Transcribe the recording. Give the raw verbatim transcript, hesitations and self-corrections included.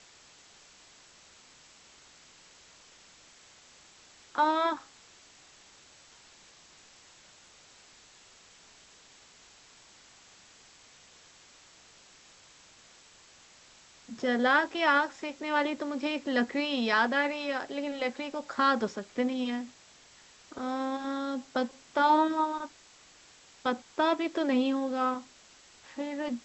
आ, जला के आग सेकने वाली तो मुझे एक लकड़ी याद आ रही है, लेकिन लकड़ी को खा तो सकते नहीं है। आ, पत्ता, पत्ता भी तो नहीं होगा। फिर